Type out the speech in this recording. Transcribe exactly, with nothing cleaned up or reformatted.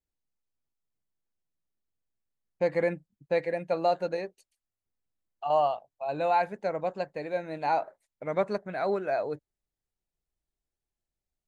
فاكر انت فاكر انت اللقطه ديت؟ اه، اللي هو عارف انت ربط لك تقريبا من أ... ربط لك من اول